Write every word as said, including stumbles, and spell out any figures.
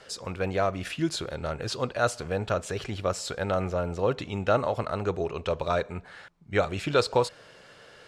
und wenn ja, wie viel zu ändern ist und erst, wenn tatsächlich was zu ändern sein sollte, Ihnen dann auch ein Angebot unterbreiten, ja, wie viel das kostet.